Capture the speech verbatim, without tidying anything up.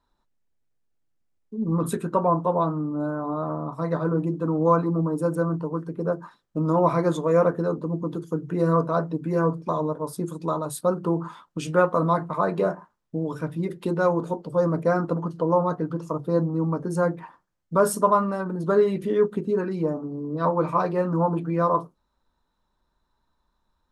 الموتوسيكل طبعا طبعا آه، حاجة حلوة جدا، وهو ليه مميزات زي ما انت قلت كده، ان هو حاجة صغيرة كده انت ممكن تدخل بيها وتعدي بيها وتطلع على الرصيف وتطلع على الاسفلت، ومش بيعطل معاك في حاجة، وخفيف كده وتحطه في اي مكان، انت ممكن تطلعه معاك البيت حرفيا من يوم ما تزهق. بس طبعا بالنسبة لي في عيوب كتيرة ليه، يعني اول حاجة ان هو مش بيعرف